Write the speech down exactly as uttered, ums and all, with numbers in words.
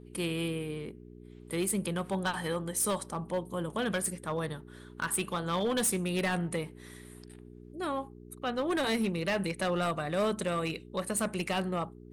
que te dicen que no pongas de dónde sos tampoco, lo cual me parece que está bueno. Así cuando uno es inmigrante, no, cuando uno es inmigrante y está de un lado para el otro, y, o estás aplicando a